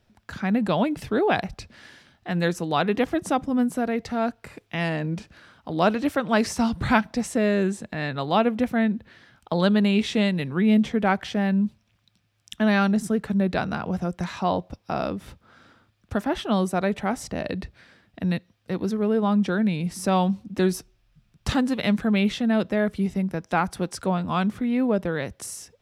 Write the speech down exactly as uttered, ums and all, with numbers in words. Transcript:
kind of going through it. And there's a lot of different supplements that I took and a lot of different lifestyle practices and a lot of different elimination and reintroduction. And I honestly couldn't have done that without the help of professionals that I trusted. And it, it was a really long journey. So there's tons of information out there if you think that that's what's going on for you, whether it's